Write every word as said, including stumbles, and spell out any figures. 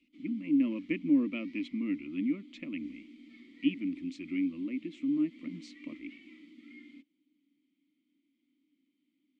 You may know a bit more about this murder than you're telling me, even considering the latest from my friend Spotty.